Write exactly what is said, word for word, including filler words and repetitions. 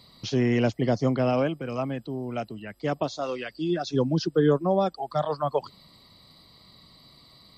Sí, la explicación que ha dado él, pero dame tú la tuya. ¿Qué ha pasado hoy aquí? ¿Ha sido muy superior Novak o Carlos no ha cogido?